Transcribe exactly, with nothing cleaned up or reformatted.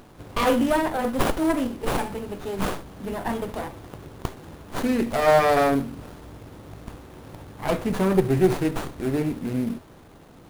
idea or the story is something which is, you know, undercut? See, uh, I think some of the biggest hits even in